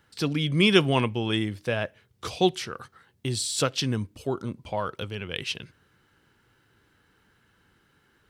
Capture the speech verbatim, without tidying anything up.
to lead me to want to believe that culture is such an important part of innovation.